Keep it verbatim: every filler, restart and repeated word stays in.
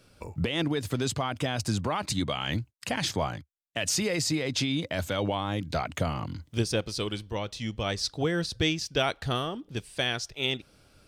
Bandwidth for this podcast is brought to you by CacheFly at C A C H E F L Y dot com. This episode is brought to you by Squarespace dot com, the fast and